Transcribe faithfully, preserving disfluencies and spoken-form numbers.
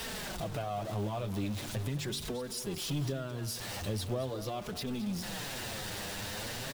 about a lot of the adventure sports that he does, as well as opportunities